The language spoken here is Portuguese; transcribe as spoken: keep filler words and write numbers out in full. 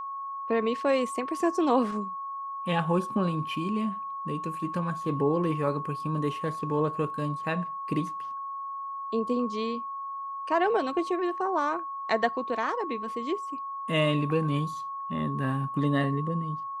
Pra mim foi cem por cento novo. É arroz com lentilha, daí tu frita uma cebola e joga por cima, deixa a cebola crocante, sabe? Crisp. Entendi. Caramba, eu nunca tinha ouvido falar. É da cultura árabe, você disse? É libanês, é da culinária libanesa.